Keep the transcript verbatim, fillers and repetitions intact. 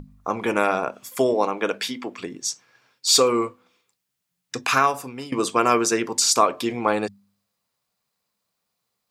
I'm going to fawn, I'm going to people please. So the power for me was when I was able to start giving my inner